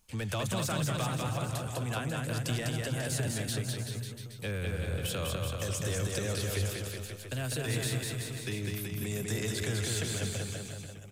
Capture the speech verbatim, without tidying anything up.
Men der er også nogle sange, som bare har på min egen, altså de er, de er selv mixet. Så altså, det er jo, det er jo så fedt. Den er selv mixet. Det er mere, det elsker jeg simpelthen.